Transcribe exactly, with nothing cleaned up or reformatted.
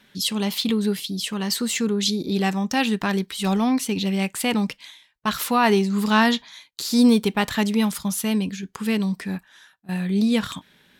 sur la philosophie, sur la sociologie. Et l'avantage de parler plusieurs langues, c'est que j'avais accès donc parfois à des ouvrages qui n'étaient pas traduits en français, mais que je pouvais donc euh, euh, lire